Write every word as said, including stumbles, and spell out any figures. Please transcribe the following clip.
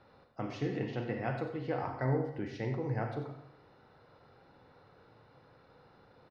Am Schild entstand der herzogliche Ackerhof durch Schenkung Herzog